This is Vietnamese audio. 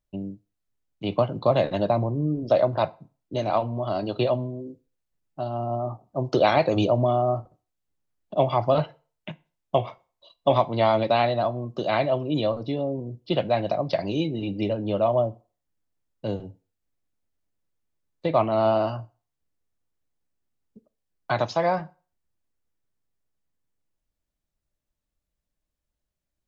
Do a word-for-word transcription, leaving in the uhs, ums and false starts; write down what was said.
Ừ. Thì có có thể là người ta muốn dạy ông thật, nên là ông hả, nhiều khi ông ờ, ông tự ái, tại vì ông ờ, ông học á, ông ông học nhờ người ta nên là ông tự ái nên ông nghĩ nhiều, chứ chứ thật ra người ta cũng chả nghĩ gì gì đâu, nhiều đâu mà. Ừ. Thế còn ờ, à, đọc sách á.